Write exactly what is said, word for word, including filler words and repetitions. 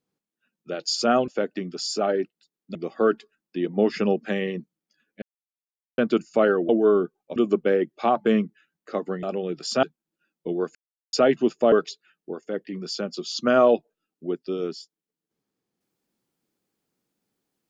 that sound affecting the sight, the hurt, the emotional pain, and scented fire were under the bag popping, covering not only the sound, but we're sight with fireworks, we're affecting the sense of smell with the